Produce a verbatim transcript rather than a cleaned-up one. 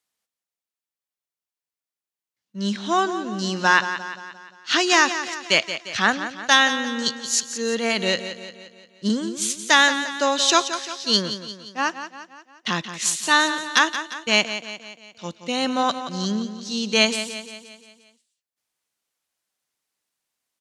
日本には早くて簡単に作れるインスタント食品がたくさんあってとても人気です。